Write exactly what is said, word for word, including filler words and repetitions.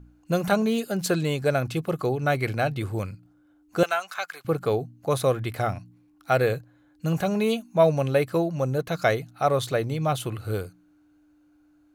नोंथांनि ओनसोलनि गोनांथिफोरखौ नागिरना दिहुन, गोनां खाख्रिफोरखौ गसर दिखां, आरो नोंथांनि मावमोनलाइखौ मोन्नो थाखाय आर'जलाइनि मासुल हो।